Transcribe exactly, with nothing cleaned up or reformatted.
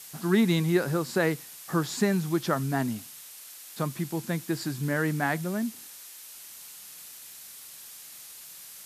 reading, he'll, he'll say, her sins which are many. Some people think this is Mary Magdalene.